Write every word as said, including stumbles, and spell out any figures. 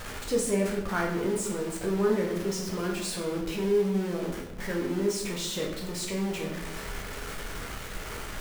to say of her pride and insolence, and wondered if Missus Montresor would tamely yield her mistress-ship to the stranger.